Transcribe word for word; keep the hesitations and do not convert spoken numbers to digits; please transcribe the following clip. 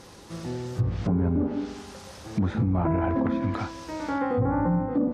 오면 무슨 말을 할 것인가?